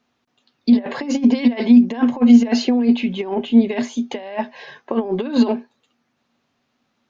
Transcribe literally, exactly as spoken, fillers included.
Il a présidé la ligue d'improvisation étudiante universitaire pendant deux ans.